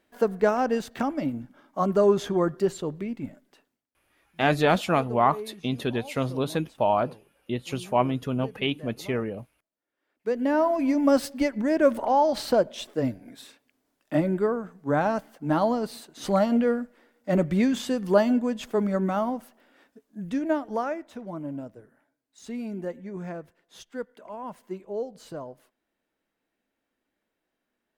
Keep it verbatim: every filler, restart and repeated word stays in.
of God is coming on those who are disobedient. As the astronaut walked into the translucent pod, it transformed into an opaque material. But now you must get rid of all such things: anger, wrath, malice, slander, and abusive language from your mouth. Do not lie to one another, seeing that you have stripped off the old self